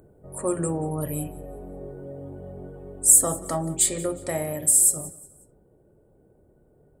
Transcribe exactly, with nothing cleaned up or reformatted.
colori sotto un cielo terso.